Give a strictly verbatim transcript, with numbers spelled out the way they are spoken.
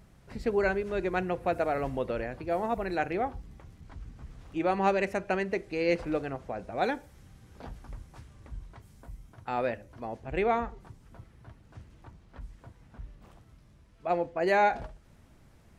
Estoy seguro ahora mismo de que más nos falta para los motores. Así que vamos a ponerla arriba y vamos a ver exactamente qué es lo que nos falta, ¿vale? A ver, vamos para arriba. Vamos para allá.